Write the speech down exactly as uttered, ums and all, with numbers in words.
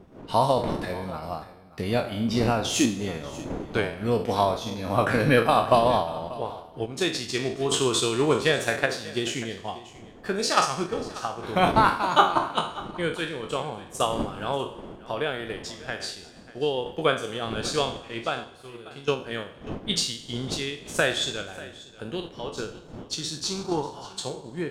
好好跑台北马的话，得要迎接他的训练哦。对，如果不好好训练的话，可能没有办法跑好哦。哇，我们这期节目播出的时候，如果你现在才开始迎接训练的话，可能下场会跟我差不多。因为最近我状况很糟嘛，然后跑量也累积不太起来。不过不管怎么样呢，希望陪伴所有的听众朋友一起迎接赛事的来临。很多的跑者其实经过从五月